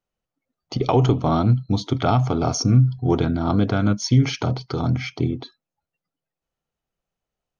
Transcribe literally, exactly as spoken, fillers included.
Die Autobahn musst du da verlassen, wo der Name deiner Zielstadt dran steht.